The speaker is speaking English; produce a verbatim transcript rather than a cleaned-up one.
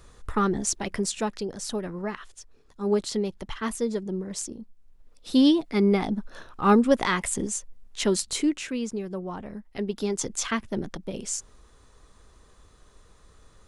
promise by constructing a sort of raft on which to make the passage of the Mersey. He and Neb, armed with axes, chose two trees near the water and began to attack them at the base.